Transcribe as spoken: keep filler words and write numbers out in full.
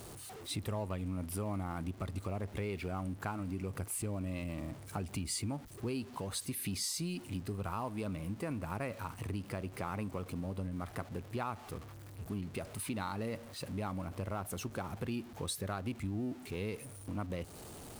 si trova in una zona di particolare pregio e ha un canone di locazione altissimo, quei costi fissi li dovrà ovviamente andare a ricaricare in qualche modo nel markup del piatto. Quindi il piatto finale, se abbiamo una terrazza su Capri, costerà di più che una betta